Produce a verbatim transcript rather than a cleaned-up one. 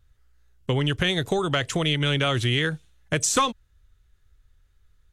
But when you're paying a quarterback twenty-eight million dollars a year, at some